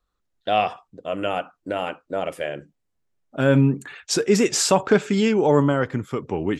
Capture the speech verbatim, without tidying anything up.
Ah, I'm not, not, not a fan. Um, so is it soccer for you or American football? Which